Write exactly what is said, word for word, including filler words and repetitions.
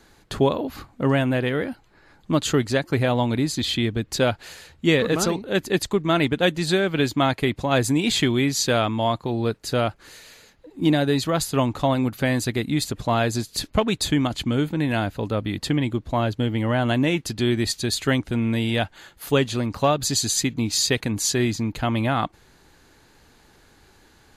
twelve, around that area. I'm not sure exactly how long it is this year, but uh, yeah, good it's, a, it's it's good money. But they deserve it as marquee players. And the issue is, uh, Michael, that uh, you know these rusted-on Collingwood fans, they get used to players. It's probably too much movement in A F L W. Too many good players moving around. They need to do this to strengthen the uh, fledgling clubs. This is Sydney's second season coming up.